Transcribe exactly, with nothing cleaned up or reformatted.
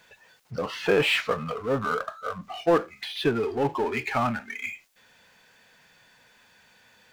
The fish from the river are important to the local economy.